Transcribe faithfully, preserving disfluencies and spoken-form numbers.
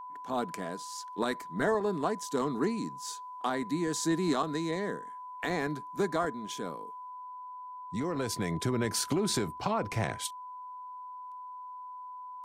podcasts like Marilyn Lightstone Reads, Idea City on the Air, and The Garden Show. You're listening to an exclusive podcast